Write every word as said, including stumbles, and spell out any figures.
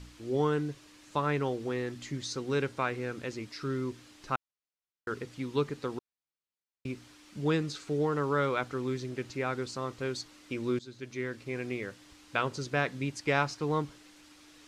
one final win to solidify him as a true title contender. If you look at the he wins four in a row after losing to Thiago Santos, he loses to Jared Cannonier, bounces back, beats Gastelum,